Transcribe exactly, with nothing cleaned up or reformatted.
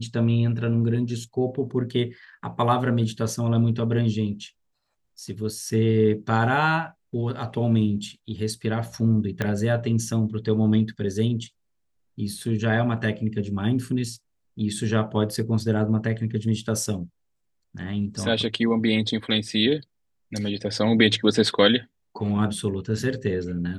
também entra num grande escopo, porque a palavra meditação ela é muito abrangente. Se você parar atualmente e respirar fundo e trazer a atenção para o teu momento presente, isso já é uma técnica de mindfulness e isso já pode ser considerado uma técnica de meditação, né? Você Então, acha que o ambiente influencia na meditação, o ambiente que você escolhe? com absoluta certeza, né?